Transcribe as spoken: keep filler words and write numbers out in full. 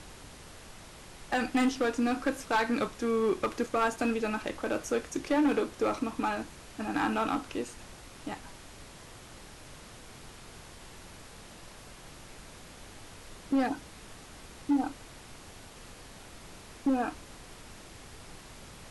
Ähm, nein, ich wollte noch kurz fragen, ob du, ob du vorhast, dann wieder nach Ecuador zurückzukehren oder ob du auch nochmal an einen anderen Ort gehst. Ja. Ja. Ja. Ja.